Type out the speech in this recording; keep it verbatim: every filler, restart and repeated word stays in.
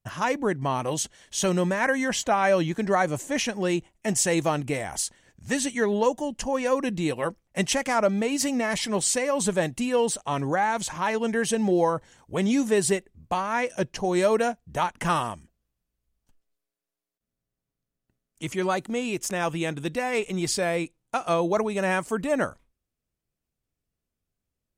hybrid models, so no matter your style, you can drive efficiently and save on gas. Visit your local Toyota dealer and check out amazing national sales event deals on RAVs, Highlanders, and more when you visit buy a toyota dot com. If you're like me, it's now the end of the day and you say, uh-oh, what are we going to have for dinner?